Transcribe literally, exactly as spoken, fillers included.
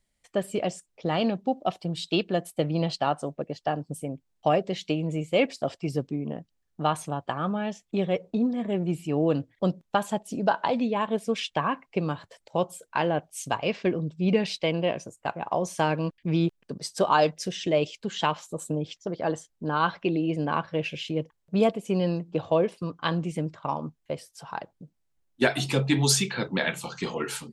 dass Sie als kleiner Bub auf dem Stehplatz der Wiener Staatsoper gestanden sind. Heute stehen Sie selbst auf dieser Bühne. Was war damals Ihre innere Vision und was hat Sie über all die Jahre so stark gemacht, trotz aller Zweifel und Widerstände? Also es gab ja Aussagen wie, du bist zu alt, zu schlecht, du schaffst das nicht. Das habe ich alles nachgelesen, nachrecherchiert. Wie hat es Ihnen geholfen, an diesem Traum festzuhalten? Ja, ich glaube, die Musik hat mir einfach geholfen.